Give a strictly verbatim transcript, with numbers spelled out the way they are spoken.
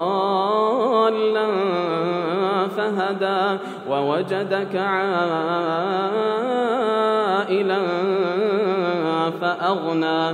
ضالا فهدى ووجدك عائلا فأغنى